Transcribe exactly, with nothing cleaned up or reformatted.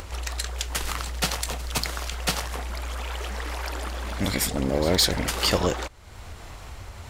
I'm looking for the Moax so I can kill it.